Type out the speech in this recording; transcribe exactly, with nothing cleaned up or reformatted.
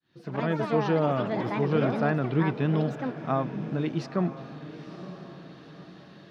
се върна и да сложа, да сложа лица и на другите, но а, нали, искам